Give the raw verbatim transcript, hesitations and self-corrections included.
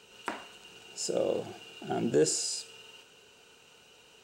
So, and this